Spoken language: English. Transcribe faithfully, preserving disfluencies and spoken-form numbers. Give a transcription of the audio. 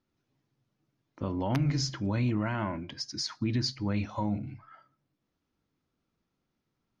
The longest way round is the sweetest way home.